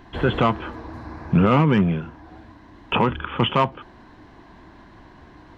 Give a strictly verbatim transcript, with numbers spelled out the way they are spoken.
Sted stop. Nørrevinget. Tryk for stop.